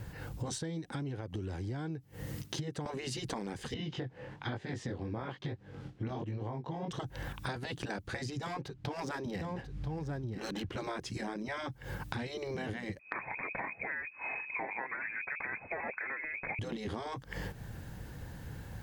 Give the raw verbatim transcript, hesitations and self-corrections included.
Hossein Amir Abdollahian, qui est en visite en Afrique, a fait ces remarques lors d'une rencontre avec la présidente tanzanienne. Le diplomate iranien a énuméré de l'Iran